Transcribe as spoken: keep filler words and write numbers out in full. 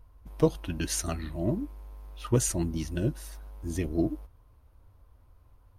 Porte de Saint-Jean, soixante-dix-neuf, zéro